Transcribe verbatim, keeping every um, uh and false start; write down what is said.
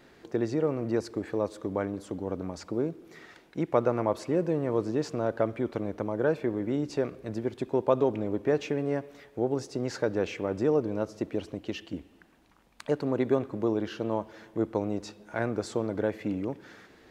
Специализированную детскую филатовскую больницу города Москвы. И по данным обследования, вот здесь на компьютерной томографии вы видите дивертикулоподобное выпячивание в области нисходящего отдела двенадцатиперстной кишки. Этому ребенку было решено выполнить эндосонографию.